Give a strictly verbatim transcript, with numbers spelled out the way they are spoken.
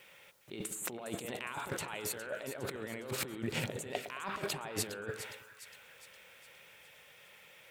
It's like an appetizer, and okay, we're gonna go food. It's an appetizer